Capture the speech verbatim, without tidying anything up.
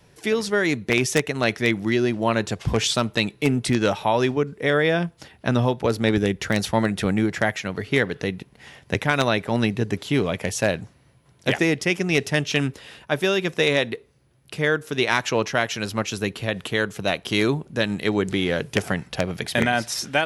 feels very basic and like they really wanted to push something into the Hollywood area, and the hope was maybe they'd transform it into a new attraction over here, but they they kind of like only did the queue, like I said. If yeah. they had taken the attention, I feel like if they had cared for the actual attraction as much as they had cared for that queue, then it would be a different type of experience. And that's